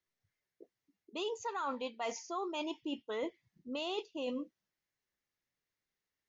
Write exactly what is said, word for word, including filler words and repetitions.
Being surrounded by so many people made him